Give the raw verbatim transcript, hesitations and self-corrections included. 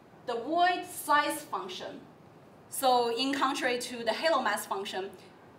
the void size function. So in contrary to the halo mass function,